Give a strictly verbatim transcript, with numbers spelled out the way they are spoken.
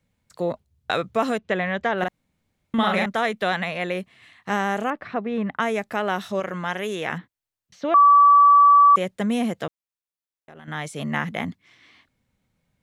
kun pahoittelen jo tällä maalien taitoani, eli äh, Rakhavin Ajakala Hormaria. Suomi, että miehet ovat naisiin nähden.